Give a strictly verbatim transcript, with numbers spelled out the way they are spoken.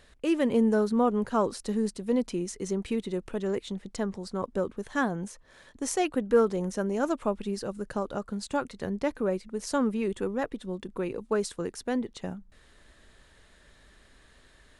Even in those modern cults to whose divinities is imputed a predilection for temples not built with hands, the sacred buildings and the other properties of the cult are constructed and decorated with some view to a reputable degree of wasteful expenditure.